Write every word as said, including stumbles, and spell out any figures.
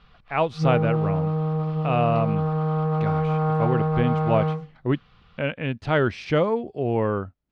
outside that realm. Um, gosh, if I were to binge watch, are we an, an entire show or?